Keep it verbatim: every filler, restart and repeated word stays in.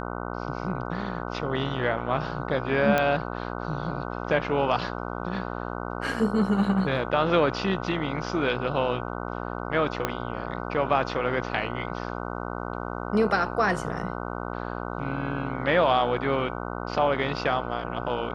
求姻缘吗？感觉再说吧。对，当时我去鸡鸣寺的时候，没有求姻缘，给我爸求了个财运。你有把它挂起来？嗯，没有啊，我就烧了根香嘛，然后